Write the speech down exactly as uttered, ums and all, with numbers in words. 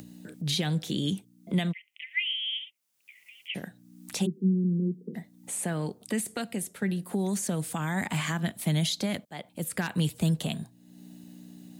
junkie. Number three, taking in nature. So this book is pretty cool so far. I haven't finished it, but it's got me thinking.